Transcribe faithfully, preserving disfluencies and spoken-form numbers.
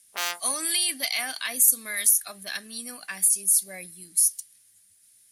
Only the L isomers of the amino acids were used.